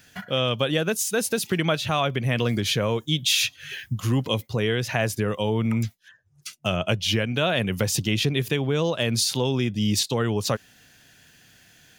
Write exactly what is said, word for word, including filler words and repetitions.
Uh, but yeah, that's that's that's pretty much how I've been handling the show. Each group of players has their own uh, agenda and investigation, if they will, and slowly the story will start